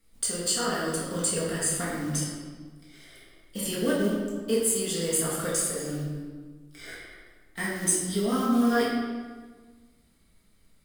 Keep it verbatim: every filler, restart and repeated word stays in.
To a child or to your best friend? If you wouldn't, it's usually a self-criticism. And you are more like